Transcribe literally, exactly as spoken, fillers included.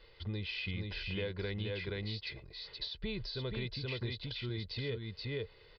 щит для ограниченности. Спид самокритично фиксируете